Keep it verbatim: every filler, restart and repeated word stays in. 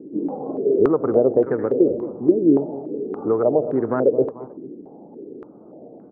Es lo primero que hay que advertir. Y allí logramos firmar